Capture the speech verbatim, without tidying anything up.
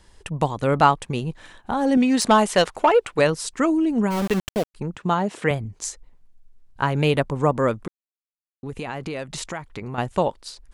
to bother about me. I'll amuse myself quite well strolling round and talking to my friends. I made up a rubber of with the idea of distracting my thoughts.